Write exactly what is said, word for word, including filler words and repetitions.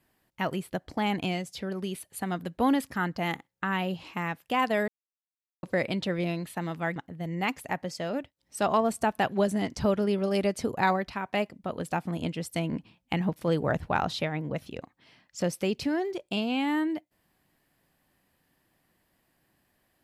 at least the plan is, to release some of the bonus content I have gathered for interviewing some of our the next episode. So all the stuff that wasn't totally related to our topic, but was definitely interesting and hopefully worthwhile sharing with you. So stay tuned, and